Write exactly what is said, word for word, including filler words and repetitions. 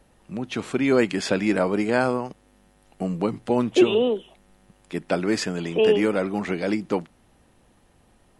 Mucho frío, hay que salir abrigado, un buen poncho, sí. que tal vez en el interior sí. algún regalito